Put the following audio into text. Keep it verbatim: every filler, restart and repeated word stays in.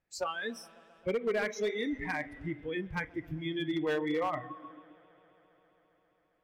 size, but it would actually impact people, impact the community where we are.